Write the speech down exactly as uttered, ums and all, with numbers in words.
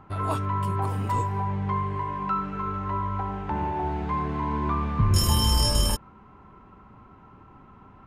বাবা কি গন্ধ।